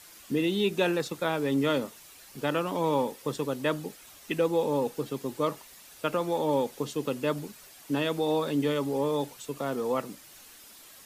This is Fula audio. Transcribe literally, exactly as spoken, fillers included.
miɗo yi galle sukaɓe njoyo gaɗano o ko suka debbo ɗiɗoɓo o ko suka gorko tatoɓo o ko suka debbo nayoɓo o e njoyoɓo o ko sukaɓe worɓe